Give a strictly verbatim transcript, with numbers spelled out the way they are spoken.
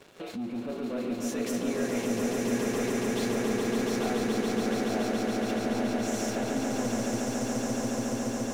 You can put the bike in sixth gear.